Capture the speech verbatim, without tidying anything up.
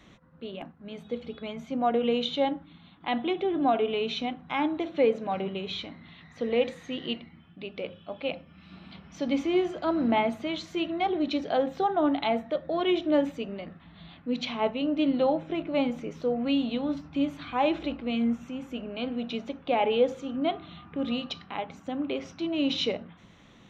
P M means the frequency modulation, amplitude modulation and the phase modulation. So let's see it detail. Okay, so this is a message signal which is also known as the original signal, which having the low frequency. So we use this high frequency signal which is a carrier signal to reach at some destination.